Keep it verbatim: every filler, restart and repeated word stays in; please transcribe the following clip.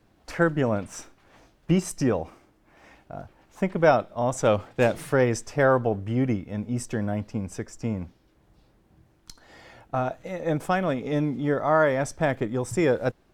turbulence, bestial. Uh, think about also that phrase, terrible beauty, in Easter nineteen sixteen. Uh, and, and finally, in your R I S packet, you'll see a, a